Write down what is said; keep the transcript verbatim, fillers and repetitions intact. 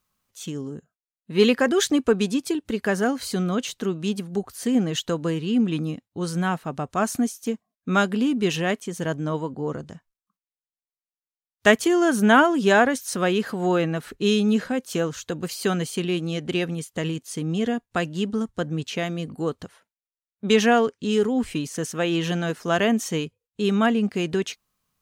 Тилую. Великодушный победитель приказал всю ночь трубить в букцины, чтобы римляне, узнав об опасности, могли бежать из родного города. Тотила знал ярость своих воинов и не хотел, чтобы все население древней столицы мира погибло под мечами готов. Бежал и Руфий со своей женой Флоренцией и маленькой дочкой